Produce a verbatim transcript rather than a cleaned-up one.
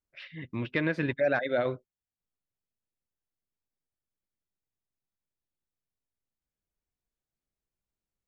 المشكله الناس اللي فيها لعيبه قوي.